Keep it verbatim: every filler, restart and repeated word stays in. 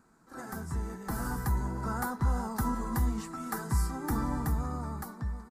Prazer.